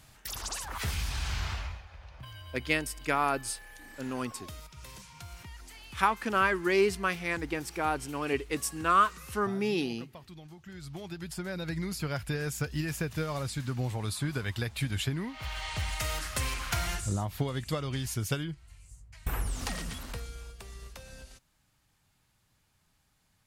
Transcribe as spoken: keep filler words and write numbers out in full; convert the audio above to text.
against God's anointed? How can I raise my hand against God's anointed? It's not for me. Partout dans le Vaucluse, bon début de semaine avec nous sur R T S. Il est sept heures à la suite de Bonjour le Sud avec l'actu de chez nous. L'info avec toi, Loris. Salut.